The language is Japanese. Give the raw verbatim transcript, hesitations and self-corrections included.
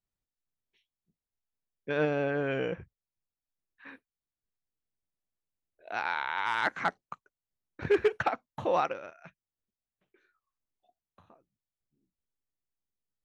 うーん。ああ、かっこ、かっこ悪い。か